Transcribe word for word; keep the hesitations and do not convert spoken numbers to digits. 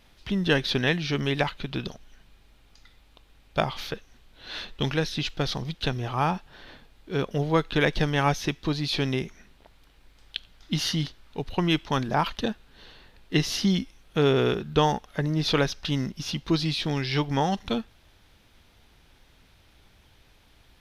Pline directionnelle, je mets l'arc dedans. Parfait. Donc là, si je passe en vue de caméra, euh, on voit que la caméra s'est positionnée ici, au premier point de l'arc. Et si, euh, dans aligner sur la spline, ici, position, j'augmente,